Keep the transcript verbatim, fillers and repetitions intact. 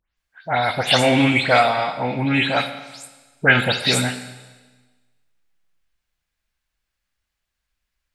Uh, facciamo un'unica, un'unica prenotazione.